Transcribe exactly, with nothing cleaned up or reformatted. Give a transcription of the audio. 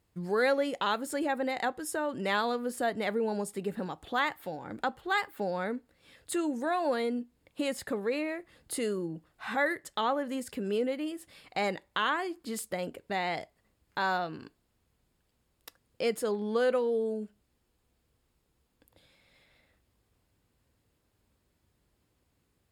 really obviously having that episode, now all of a sudden everyone wants to give him a platform, a platform to ruin his career, to hurt all of these communities. And I just think that um, it's a little...